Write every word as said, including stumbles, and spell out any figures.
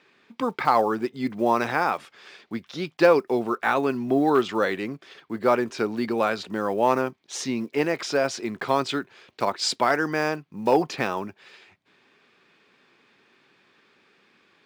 superpower that you'd want to have. We geeked out over Alan Moore's writing. We got into legalized marijuana, seeing I N X S in concert, talked Spider-Man, Motown,